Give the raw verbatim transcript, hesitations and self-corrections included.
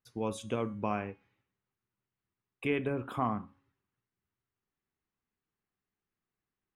was dubbed by Kader Khan.